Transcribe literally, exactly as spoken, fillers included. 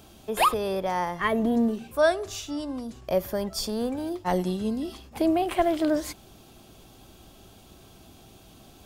Terceira. Aline. Fantine. É Fantine. Aline. Tem bem cara de Luciana.